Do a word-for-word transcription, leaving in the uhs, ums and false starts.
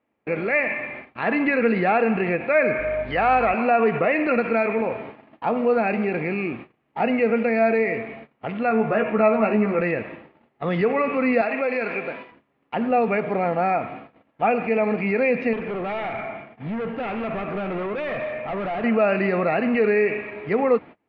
அறிஞர்கள் யார் என்று கேட்டால் யார் அல்லாஹ்வை பயந்து நடக்கிறார்களோ அவங்க தான் அறிஞர்கள். அறிஞர்கள்ட்ட யாரு? அல்லாஹ்வை பயப்படாதவன் அறிஞன் கிடையாது. அவன் எவ்வளவு பெரிய அறிவாளியா இருக்கட்டும், அல்லாஹ்வை பயப்படுறானா, வாழ்க்கையில் அவனுக்கு இறையச்சம் இருக்கிறதா, இதைத்தான் அல்லாஹ் பார்க்கிறான்னு தவிர அவர் அறிவாளி, அவர் அறிஞர் எவ்வளவு